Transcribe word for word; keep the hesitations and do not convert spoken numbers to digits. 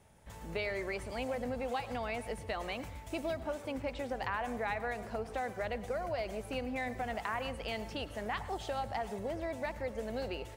Very recently, where the movie White Noise is filming, people are posting pictures of Adam Driver and co-star Greta Gerwig. You see him here in front of Addie's Antiques, and that will show up as Wizard Records in the movie.